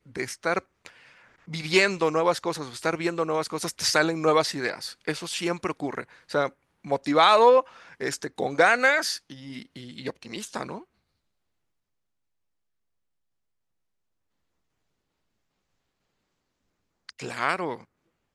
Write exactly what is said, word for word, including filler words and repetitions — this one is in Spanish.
de estar viviendo nuevas cosas o estar viendo nuevas cosas, te salen nuevas ideas. Eso siempre ocurre. O sea, motivado, este, con ganas y, y- y optimista, ¿no? Claro.